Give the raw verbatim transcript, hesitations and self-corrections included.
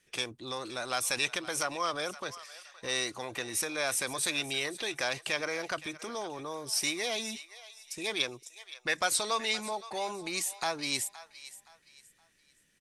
que lo- la- las series que empezamos a ver, pues, eh, como quien dice, le hacemos seguimiento y cada vez que agregan capítulo, uno sigue ahí, sigue bien. Me pasó lo mismo con Vis a Vis.